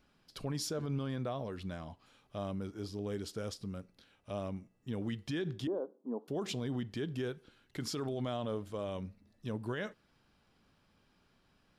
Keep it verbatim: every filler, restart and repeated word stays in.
twenty-seven million dollars now um, is, is the latest estimate. Um, you know, we did get, you know, fortunately, we did get considerable amount of, um, you know, grant